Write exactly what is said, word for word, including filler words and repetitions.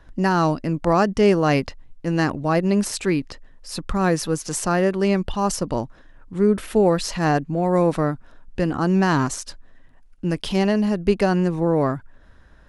Now, in broad daylight, in that widening street, surprise was decidedly impossible. Rude force had, moreover, been unmasked, and the cannon had begun the roar.